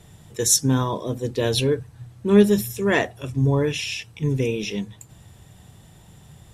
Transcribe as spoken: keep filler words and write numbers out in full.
the smell of the desert nor the threat of Moorish invasion.